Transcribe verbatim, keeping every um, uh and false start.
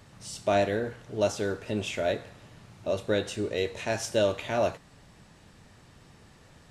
Spider Lesser Pinstripe that was bred to a pastel calico.